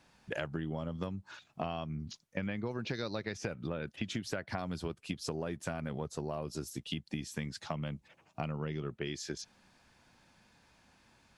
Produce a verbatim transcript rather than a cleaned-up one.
every one of them. Um, and then go over and check out, like I said, T Troops dot com is what keeps the lights on and what allows us to keep these things coming on a regular basis.